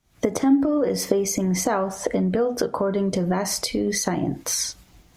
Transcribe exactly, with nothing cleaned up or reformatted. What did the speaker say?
The temple is facing south and built according to Vastu science.